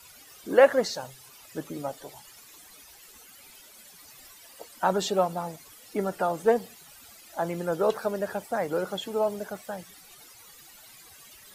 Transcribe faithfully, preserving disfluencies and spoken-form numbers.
לך לשם ותלמד תורה. אבא שלו אמר לו, אם אתה עוזב, אני מנדה אותך מנכסיי, לא יהיה לך שום דבר מנכסיי.